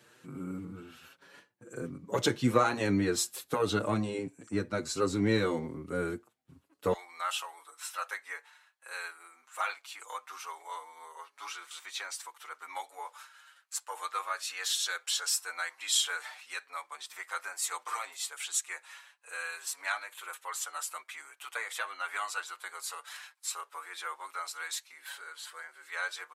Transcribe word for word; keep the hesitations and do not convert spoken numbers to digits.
oczekiwaniem jest to, że oni jednak zrozumieją tą naszą strategię walki o, dużą, o, o duże zwycięstwo, które by mogło spowodować jeszcze przez te najbliższe jedno bądź dwie kadencje obronić te wszystkie e, zmiany, które w Polsce nastąpiły. Tutaj ja chciałbym nawiązać do tego, co, co powiedział Bogdan Zdrojewski w, w swoim wywiadzie, bo